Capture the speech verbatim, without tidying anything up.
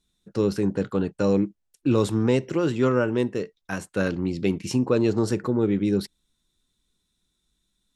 todo está interconectado. Los metros, yo realmente hasta mis veinticinco años no sé cómo he vivido